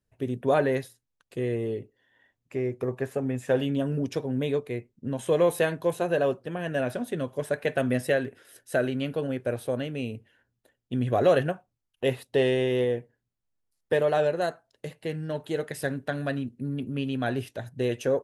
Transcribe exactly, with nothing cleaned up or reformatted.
espirituales que, que creo que también se alinean mucho conmigo, que no solo sean cosas de la última generación, sino cosas que también se, ali- se alineen con mi persona y, mi, y mis valores, ¿no? Este, pero la verdad es que no quiero que sean tan mani- mi- minimalistas. De hecho,